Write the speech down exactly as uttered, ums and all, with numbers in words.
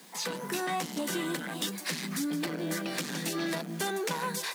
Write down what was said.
친구의 얘기 음, 몇 번만